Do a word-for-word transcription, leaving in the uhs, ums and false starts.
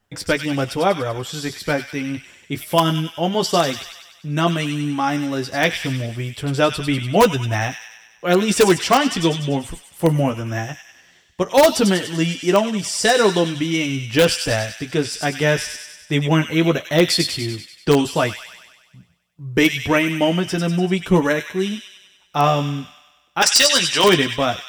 expecting whatsoever. I was just expecting a fun, almost like numbing, mindless action movie. Turns out to be more than that, or at least they were trying to go more for, for more than that. But ultimately, it only settled on being just that because I guess they weren't able to execute those like big brain moments in the movie correctly. Um, I still enjoyed it, but